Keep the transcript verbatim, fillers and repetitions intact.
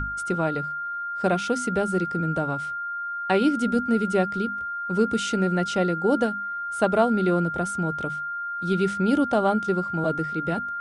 фестивалях, хорошо себя зарекомендовав. А их дебютный видеоклип, выпущенный в начале года, собрал миллионы просмотров, явив миру талантливых молодых ребят,